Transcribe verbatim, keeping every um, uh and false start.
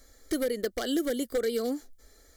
இவர் இந்த பல்லு வலி குறையும்.